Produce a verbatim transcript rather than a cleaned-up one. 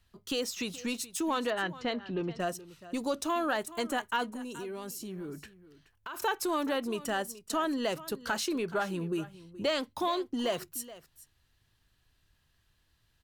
K Street reach two hundred ten kilometers, you go turn right enter Aguni Ironsi Road. After two hundred meters, turn left to Kashim Ibrahim Way, then come left.